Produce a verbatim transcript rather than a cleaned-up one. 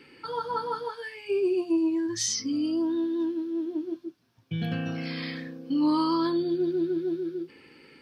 了心，我